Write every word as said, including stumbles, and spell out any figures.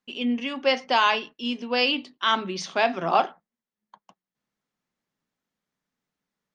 unrhyw beth da i ddweud am fis Chwefror?